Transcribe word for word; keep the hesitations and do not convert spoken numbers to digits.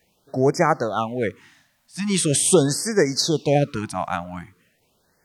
国家得安慰，使你所损失的一切都要得着安慰。